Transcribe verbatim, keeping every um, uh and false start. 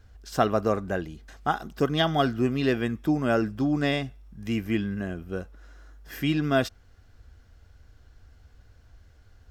Salvador Dalì. Ma torniamo al duemilaventuno e al Dune di Villeneuve, film